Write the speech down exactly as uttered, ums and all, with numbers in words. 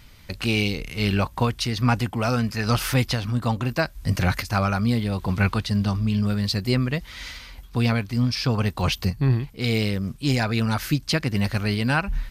que eh, los coches matriculados entre dos fechas muy concretas, entre las que estaba la mía, yo compré el coche en dos mil nueve en septiembre, podía haber tenido un sobrecoste. Uh-huh. Eh, y había una ficha que tenías que rellenar